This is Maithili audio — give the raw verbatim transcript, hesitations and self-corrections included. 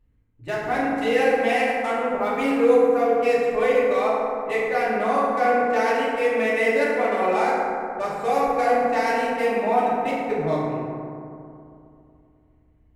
जखन चेयरमैन अनुभवी लोक सबके छोड़ि कऽ एकटा नव कर्मचारी के मैनेजर बनौलक तऽ सब कर्मचारी के मन तिक्त भऽ गेल।